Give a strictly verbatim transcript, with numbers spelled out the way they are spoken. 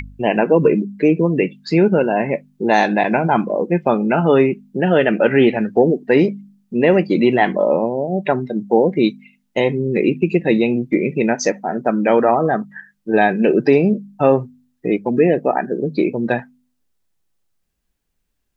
là nó có bị một cái vấn đề chút xíu thôi, là là là nó nằm ở cái phần nó hơi nó hơi nằm ở rìa thành phố một tí. Nếu mà chị đi làm ở trong thành phố thì em nghĩ cái cái thời gian di chuyển thì nó sẽ khoảng tầm đâu đó là là nửa tiếng hơn, thì không biết là có ảnh hưởng đến chị không ta.